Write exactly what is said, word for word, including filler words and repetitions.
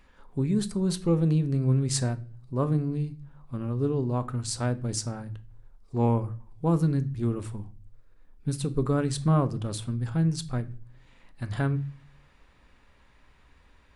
We used to whisper of an evening when we sat, lovingly, on our little locker side by side. Lord, wasn't it beautiful? Mister Bugatti smiled at us from behind his pipe, and Ham